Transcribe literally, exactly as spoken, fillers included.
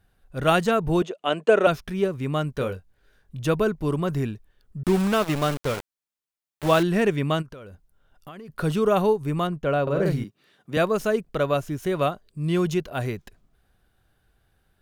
राजा भोज आंतरराष्ट्रीय विमानतळ, जबलपूरमधील डुमना विमानतळ, ग्वाल्हेर विमानतळ आणि खजुराहो विमानतळावरही व्यावसायिक प्रवासी सेवा नियोजित आहेत.